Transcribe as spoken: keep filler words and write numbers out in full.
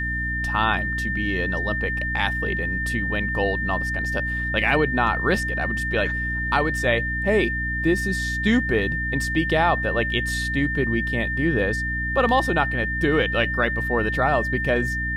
time to be an Olympic athlete and to win gold and all this kind of stuff. Like, I would not risk it. I would just be like, I would say, hey, this is stupid, and speak out that, like, it's stupid, we can't do this. But I'm also not going to do it, like, right before the trials, because